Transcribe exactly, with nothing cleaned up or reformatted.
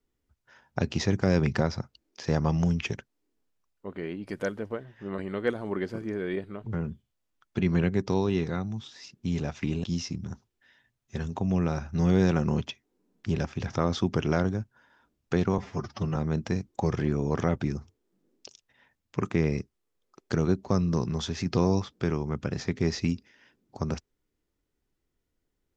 aquí cerca de mi casa. Se llama Muncher. Ok, ¿y qué tal te fue? Me imagino que las hamburguesas diez de diez, ¿no? Bueno, primero que todo llegamos y la fila larguísima. Eran como las nueve de la noche y la fila estaba súper larga, pero afortunadamente corrió rápido. Porque creo que cuando, no sé si todos, pero me parece que sí, cuando